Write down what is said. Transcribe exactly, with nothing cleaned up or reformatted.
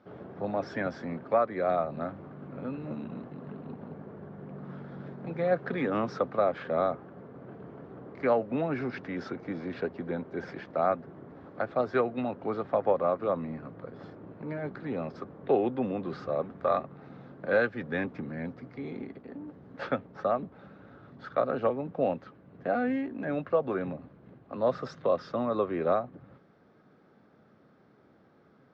como assim, assim, clarear, né? Eu não... Ninguém é criança para achar que alguma justiça que existe aqui dentro desse estado vai fazer alguma coisa favorável a mim, rapaz. Ninguém é criança. Todo mundo sabe, tá? É evidentemente que, sabe? Os caras jogam contra. E aí, nenhum problema. A nossa situação, ela virá